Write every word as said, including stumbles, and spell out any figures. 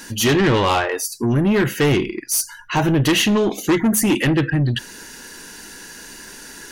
Generalized linear phase have an additional frequency-independent